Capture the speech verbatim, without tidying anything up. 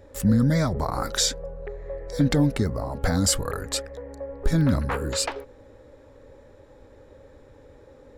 from your mailbox. And don't give out passwords, PIN numbers,